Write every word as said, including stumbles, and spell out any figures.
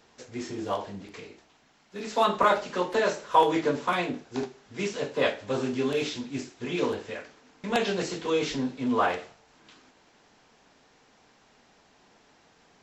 this result indicate? There is one practical test how we can find that this effect, vasodilation, is real effect. Imagine a situation in life.